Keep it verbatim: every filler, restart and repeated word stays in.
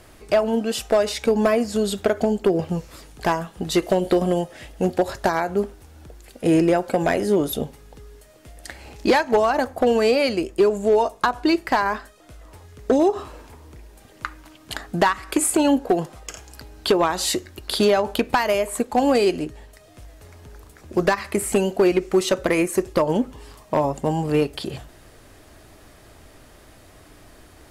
é um dos pós que eu mais uso para contorno, tá? De contorno importado, ele é o que eu mais uso. E agora, com ele, eu vou aplicar o Dark cinco, que eu acho que é o que parece com ele. O Dark cinco, ele puxa para esse tom, ó, vamos ver aqui.